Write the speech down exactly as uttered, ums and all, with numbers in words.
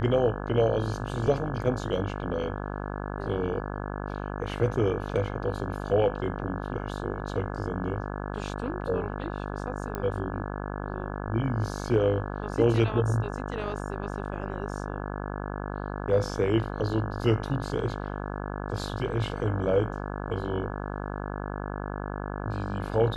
Genau, genau. Also, das sind so Sachen, die kannst du gar nicht denyen. So, ja, ich wette, vielleicht hat auch seine Frau ab dem Punkt vielleicht so Zeug gesendet. Bestimmt, Ja. warum nicht? Was hat sie denn Also, davon? Also, nee, das ist ja, da genau, sieht sie hat jeder, noch, was, da sieht jeder, was, was er für einer ist. So. ja, safe. Also, der tut's ja echt, das tut dir echt einem leid. Also, die, die Frau